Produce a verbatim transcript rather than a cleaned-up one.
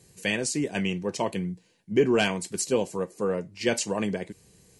fantasy. I mean, we're talking mid-rounds, but still for a, for a Jets running back